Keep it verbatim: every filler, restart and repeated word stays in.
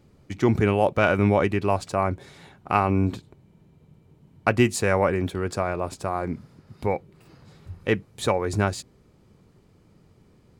He's jumping a lot better than what he did last time, and I did say I wanted him to retire last time, but it's always nice.